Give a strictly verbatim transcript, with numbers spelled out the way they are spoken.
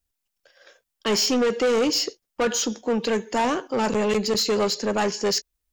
Així mateix, pot subcontractar la realització dels treballs d'escrit